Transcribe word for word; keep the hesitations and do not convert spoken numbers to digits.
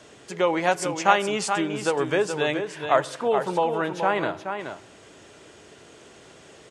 ago, we had some Chinese students that were visiting our school from over in China.